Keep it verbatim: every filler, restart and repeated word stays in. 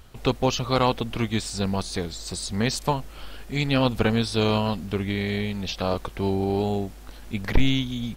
То почнаха работа, други се занимават с, с семейства и нямат време за други неща, като игри,